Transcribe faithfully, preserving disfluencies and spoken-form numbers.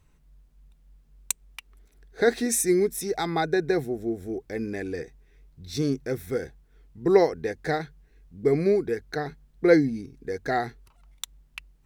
Xexi si ŋuti amadede vovovo ene le, dzĩ eve, blɔ ɖeka, gbemu ɖeka kple ʋi ɖeka.